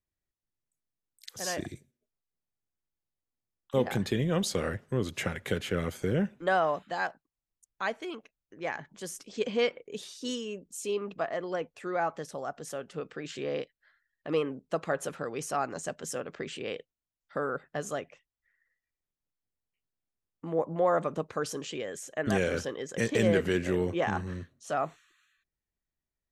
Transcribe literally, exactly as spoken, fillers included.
And Let's I, see. Oh, yeah. Continue. I'm sorry. I wasn't trying to cut you off there. No, that I think, yeah, just he he, he seemed, but like throughout this whole episode, to appreciate. I mean, the parts of her we saw in this episode appreciate her as like more more of a, the person she is, and that yeah. person is a kid, individual. And, yeah. Mm-hmm. So